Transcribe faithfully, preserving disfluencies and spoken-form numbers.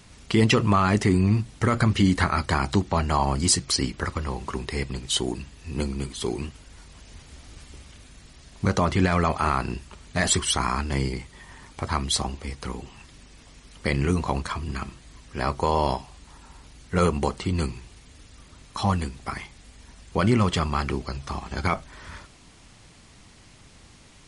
เขียนจดหมายถึงพระคัมภีร์ทางอากาศตู้ปนยี่สิบสี่พระโขนงกรุงเทพหนึ่งศูนย์หนึ่งหนึ่งศูนย์เมื่อตอนที่แล้วเราอ่านและศึกษาในพระธรรมสองเปโตรเป็นเรื่องของคำนำแล้วก็เริ่มบทที่หนึ่งข้อหนึ่งไปวันนี้เราจะมาดูกันต่อนะครับ